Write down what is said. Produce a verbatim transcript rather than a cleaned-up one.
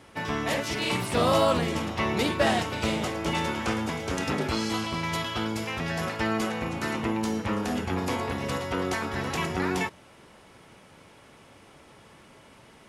And she keeps calling me back again.